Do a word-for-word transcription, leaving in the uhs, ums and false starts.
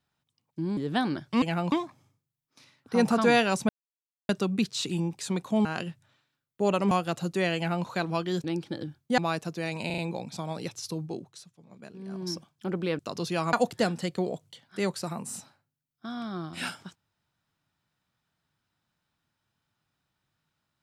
Mm. Mm. Det är en tatuerare som heter Bitch Ink som är konstnär. Båda de har tatueringar han själv har ritat. En kniv. Ja, varje tatuering en gång så han har en jättestor bok så får man välja. Mm. Och, så. och, då blev det. Och, så gör han, och den Take a Walk. Det är också hans. Ah, ja.